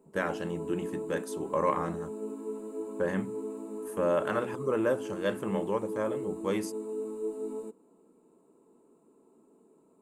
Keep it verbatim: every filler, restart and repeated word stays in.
بتاع عشان يدوني فيدباكس واراء عنها، فاهم؟ فانا الحمد لله شغال في الموضوع ده فعلا وكويس.